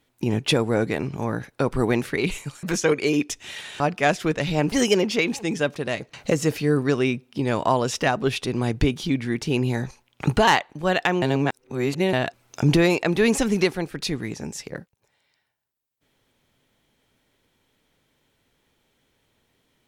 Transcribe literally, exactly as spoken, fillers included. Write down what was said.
you know, Joe Rogan or Oprah Winfrey, episode eight, podcast with a hand, really going to change things up today, as if you're really, you know, all established in my big, huge routine here. But what I'm going to, I'm doing, I'm doing something different for two reasons here.